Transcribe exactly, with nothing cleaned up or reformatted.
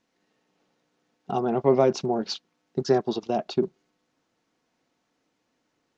Um, and I'll provide some more ex examples of that too.